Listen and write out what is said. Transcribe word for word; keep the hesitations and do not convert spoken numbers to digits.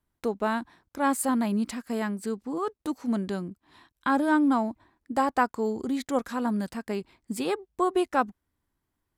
लेपटपआ crush जानायनि थाखाय आं जोबोद दुखु मोनदों आरो आंनाव डाटाखौ रिस्ट'र खालामनो थाखाय जेबो बेकआप।